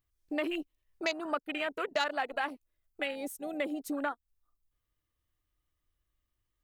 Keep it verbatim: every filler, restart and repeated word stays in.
ਨਹੀਂ! ਮੈਨੂੰ ਮੱਕੜੀਆਂ ਤੋਂ ਡਰ ਲੱਗਦਾ ਹੈ। ਮੈਂ ਇਸ ਨੂੰ ਨਹੀਂ ਛੂਹਣਾ।